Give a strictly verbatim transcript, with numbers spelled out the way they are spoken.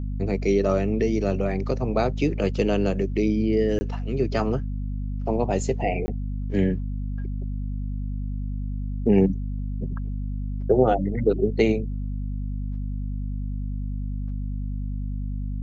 Thời kỳ đầu anh đi là đoàn có thông báo trước rồi, cho nên là được đi thẳng vô trong á, không có phải xếp hàng. Ừ. Ừ. Đúng rồi, được ưu tiên.